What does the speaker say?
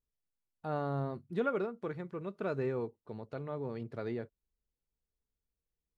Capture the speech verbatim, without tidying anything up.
Ah, yo la verdad, por ejemplo, no tradeo como tal, no hago intradía